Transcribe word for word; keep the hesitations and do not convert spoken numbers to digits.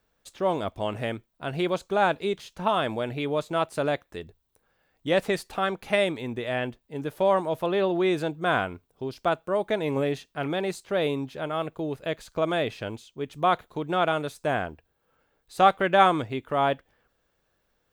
strong upon him, and he was glad each time when he was not selected. Yet his time came in the end in the form of a little wizened man, who spat broken English and many strange and uncouth exclamations which Buck could not understand. "Sacre dam!" he cried.